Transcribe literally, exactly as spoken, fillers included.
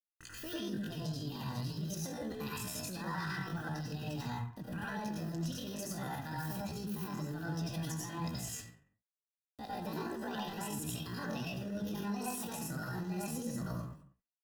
Frequent genealogy gives open access to our high-quality data, the product of the meticulous work of our thirteen thousand volunteer transcribers. But without the right licensing, our data will become less flexible and less usable.